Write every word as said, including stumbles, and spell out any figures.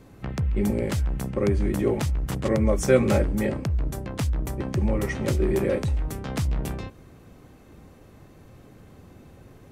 и мы произведем равноценный обмен. Ведь ты можешь мне доверять.